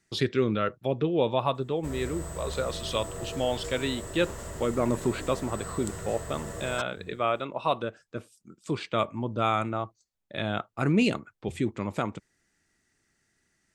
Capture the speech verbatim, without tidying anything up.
sitter och undrar, vad då? Vad hade de i Europa? Alltså, alltså så att Osmanska riket var ju bland de första som hade skjutvapen eh, i världen och hade den f- första moderna eh, armén på fjorton- och femton